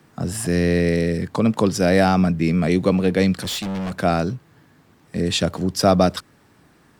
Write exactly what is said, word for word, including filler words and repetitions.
אז קודם כל זה היה מדהים, היו גם רגעים קשים עם הקהל, שהקבוצה בהתחלה,